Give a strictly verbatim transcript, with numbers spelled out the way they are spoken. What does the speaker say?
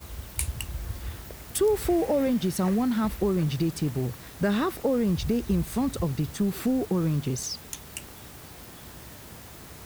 Two full oranges and one half orange dey table. The half orange dey in front of the two full oranges.